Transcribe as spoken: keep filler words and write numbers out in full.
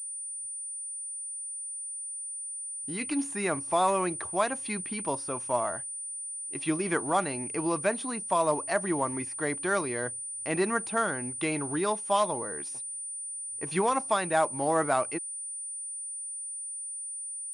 You can see I'm following quite a few people so far. If you leave it running, it will eventually follow everyone we scraped earlier, and in return, gain real followers. If you want to find out more about